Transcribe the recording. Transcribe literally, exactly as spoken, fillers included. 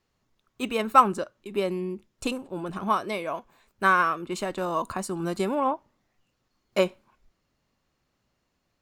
一边放着一边听我们谈话的内容。那我们接下来就开始我们的节目咯。诶